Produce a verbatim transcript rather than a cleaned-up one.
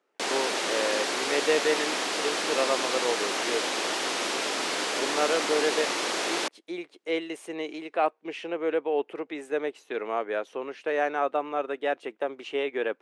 Bu e, I M D B'nin fırın sıralamaları oluyor biliyorsunuz. Bunların böyle bir ilk, ilk ellisini, ilk altmışını böyle bir oturup izlemek istiyorum abi ya. Sonuçta yani adamlar da gerçekten bir şeye göre